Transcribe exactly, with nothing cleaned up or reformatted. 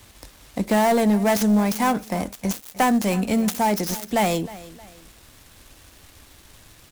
A girl in a red and white outfit is standing inside a display.